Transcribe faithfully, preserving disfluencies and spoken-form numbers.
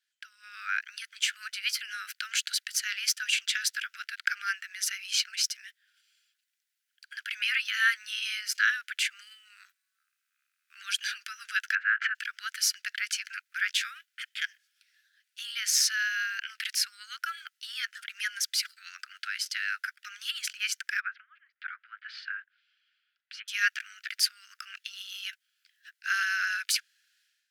то нет ничего удивительного в том, что специалисты очень часто работают командами с зависимостями. Например, я не знаю, почему можно было бы отказаться от работы с интегративным врачом или с нутрициологом и одновременно с психологом. То есть, как по мне, если есть такая возможность, то работа с психиатром, нутрициологом и э, психологом